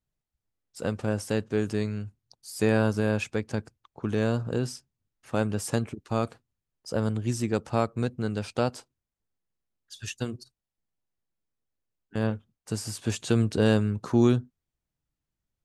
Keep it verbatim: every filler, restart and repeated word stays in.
das Empire State Building sehr, sehr spektakulär ist. Vor allem der Central Park. Das ist einfach ein riesiger Park mitten in der Stadt. Das ist bestimmt, ja, das ist bestimmt ähm, cool.